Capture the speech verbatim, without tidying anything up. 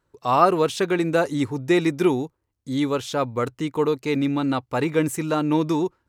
R ವರ್ಷಗಳಿಂದ ಈ ಹುದ್ದೆಲಿದ್ರೂ ಈ ವರ್ಷ ಬಡ್ತಿ ಕೊಡೋಕೆ ನಿಮ್ಮನ್ನ ಪರಿಗಣ್ಸಿಲ್ಲ ಅನ್ನೋದು